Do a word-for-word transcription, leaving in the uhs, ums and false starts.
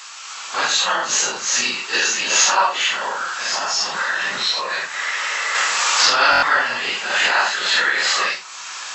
My concern is the establishment order is not some kind of thing. So I'm going to take the fiasco seriously.